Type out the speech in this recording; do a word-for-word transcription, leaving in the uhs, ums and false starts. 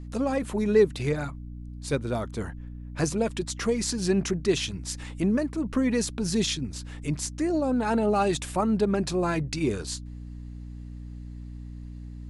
"The life we lived here," said the doctor, "has left its traces in traditions, in mental predispositions, in still unanalyzed fundamental ideas."